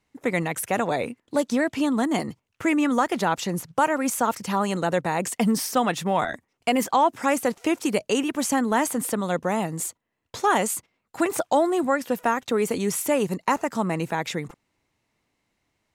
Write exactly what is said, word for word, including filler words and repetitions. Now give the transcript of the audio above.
for your next getaway, like European linen, premium luggage options, buttery soft Italian leather bags, and so much more. And is all priced at fifty to eighty percent less than similar brands. Plus, Quince only works with factories that use safe and ethical manufacturing.